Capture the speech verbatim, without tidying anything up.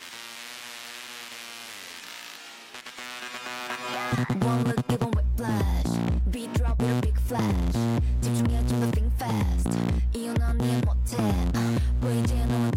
One look, give one whip flash. Beat drop with a big flash. 집중해 좀 더 think fast. 이유는 이해 못해. 왜 이제 너무